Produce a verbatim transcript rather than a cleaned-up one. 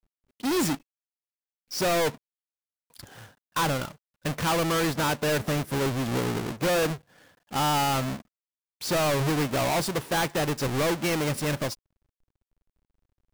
Easy. So, I don't know. And Kyler Murray's not there. Thankfully, he's really, really good. Um, so, here we go. Also, the fact that it's a road game against the N F L